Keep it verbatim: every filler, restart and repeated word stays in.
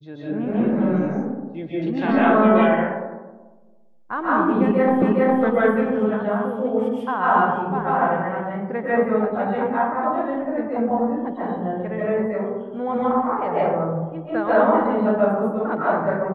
Jesus. De ficar amiga, amiga, foi barbeando a para, cresceu na gente, acaba de crescer um pouco, cresceu numa amarela. Então, a gente já está acostumado.